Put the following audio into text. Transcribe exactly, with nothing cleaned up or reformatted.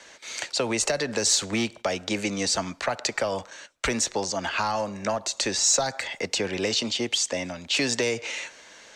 So we started this week by giving you some practical principles on how not to suck at your relationships. Then on Tuesday,